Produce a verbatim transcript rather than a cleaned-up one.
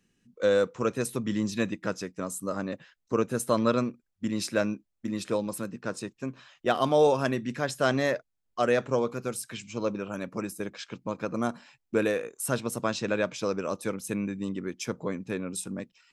e, protesto bilincine dikkat çektin aslında. Hani protestanların bilinçlen bilinçli olmasına dikkat çektin. Ya ama o hani birkaç tane araya provokatör sıkışmış olabilir. Hani polisleri kışkırtmak adına böyle saçma sapan şeyler yapmış olabilir. Atıyorum senin dediğin gibi çöp konteyneri sürmek